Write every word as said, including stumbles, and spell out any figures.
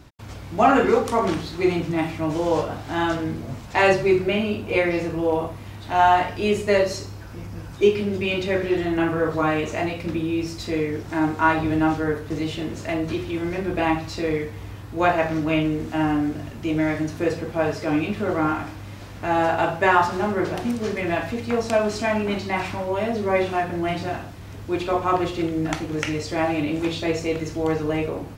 one of the real problems with international law, um, as with many areas of law, uh, is that it can be interpreted in a number of ways, and it can be used to um, argue a number of positions. And if you remember back to what happened when um, the Americans first proposed going into Iraq, uh, about a number of, I think it would have been about fifty or so Australian international lawyers wrote an open letter which got published in, I think it was The Australian, in which they said this war is illegal.